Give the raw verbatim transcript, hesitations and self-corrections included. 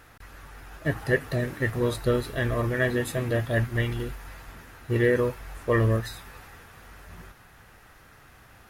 At that time it was thus an organization that had mainly Herero followers.